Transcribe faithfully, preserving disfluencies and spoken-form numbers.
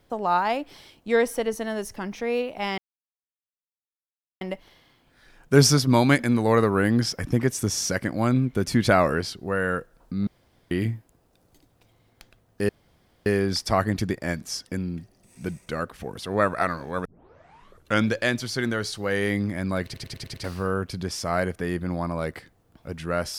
a lie. You're a citizen of this country, and and there's this moment in the Lord of the Rings, I think it's the second one, the Two Towers, where Mary is talking to the Ents in the Dark Forest or wherever, I don't know, wherever. And the Ents are sitting there swaying and like to decide if they even want to like address